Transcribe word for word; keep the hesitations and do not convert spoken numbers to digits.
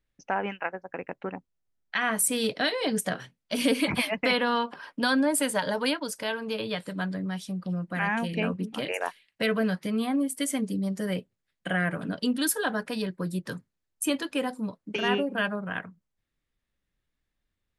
Estaba bien rara esa caricatura. Ah, sí, a mí me gustaba. Pero no, no es esa. La voy a buscar un día y ya te mando imagen como para Ah, que ok, la ok, ubiques. va. Pero bueno, tenían este sentimiento de raro, ¿no? Incluso la vaca y el pollito. Siento que era como raro, Sí, raro, raro.